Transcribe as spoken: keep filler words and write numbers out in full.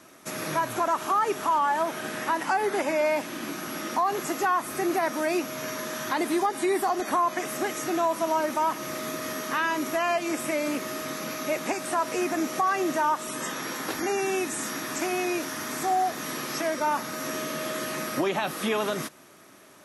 That's got a high pile, and over here, onto dust and debris. And if you want to use it on the carpet, switch the nozzle over, and there you see, it picks up even fine dust, leaves, tea, salt, sugar. We have fewer than